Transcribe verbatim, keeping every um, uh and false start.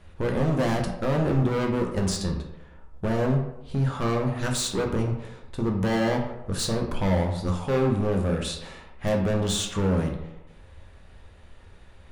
were in that unendurable instant when he hung half-slipping to the ball of Saint Paul's, the whole universe had been destroyed.